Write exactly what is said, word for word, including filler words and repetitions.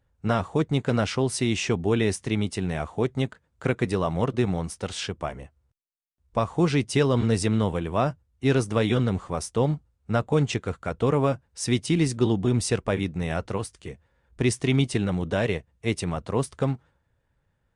На охотника нашелся еще более стремительный охотник, крокодиломордый монстр с шипами. Похожий телом на земного льва и раздвоенным хвостом, на кончиках которого светились голубым серповидные отростки. При стремительном ударе этим отростком